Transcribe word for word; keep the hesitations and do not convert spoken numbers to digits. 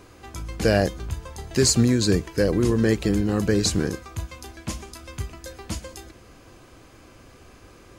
that this music that we were making in our basement